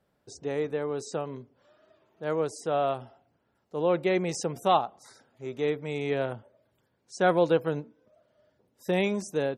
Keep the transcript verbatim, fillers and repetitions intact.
This day there was some, there was, uh, the Lord gave me some thoughts. He gave me uh, several different things that